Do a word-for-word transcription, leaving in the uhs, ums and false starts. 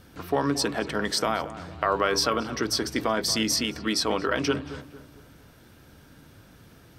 performance and head-turning style, powered by a seven hundred sixty-five c c three-cylinder engine,